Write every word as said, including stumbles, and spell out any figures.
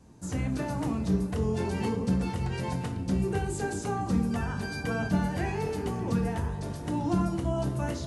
Sempre aonde eu vou, dança, sol e mar, guardarei no olhar, o amor faz